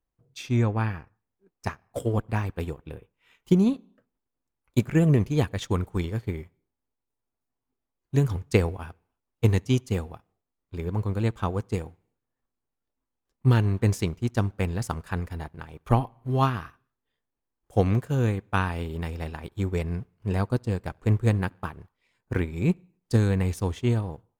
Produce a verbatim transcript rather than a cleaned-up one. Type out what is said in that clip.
เชื่อว่าจะโคตรได้ประโยชน์เลยทีนี้อีกเรื่องหนึ่งที่อยากจะชวนคุยก็คือเรื่องของเจลครับ Energy Gel อ่ะหรือบางคนก็เรียก Power Gel มันเป็นสิ่งที่จำเป็นและสำคัญขนาดไหนเพราะว่าผมเคยไปในหลายๆอีเวนต์แล้วก็เจอกับเพื่อนๆนักปั่นหรือเจอในโซเชียล